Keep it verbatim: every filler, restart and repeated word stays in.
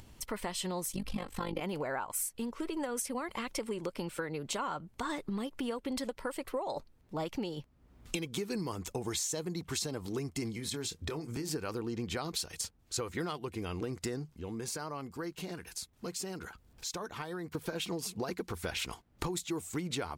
Professionals you can't find anywhere else, including those who aren't actively looking for a new job, but might be open to the perfect role, like me. In a given month, over seventy percent of LinkedIn users don't visit other leading job sites. So if you're not looking on LinkedIn, you'll miss out on great candidates, like Sandra. Start hiring professionals like a professional. Post your free job